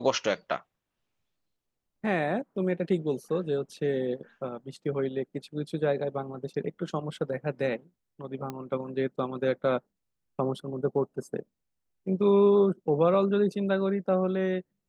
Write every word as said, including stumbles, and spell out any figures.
কষ্ট একটা। হ্যাঁ, তুমি এটা ঠিক বলছো যে হচ্ছে আহ, বৃষ্টি হইলে কিছু কিছু জায়গায় বাংলাদেশের একটু সমস্যা দেখা দেয়। নদী ভাঙন টাঙন যেহেতু আমাদের একটা সমস্যার মধ্যে পড়তেছে, কিন্তু ওভারঅল যদি চিন্তা করি তাহলে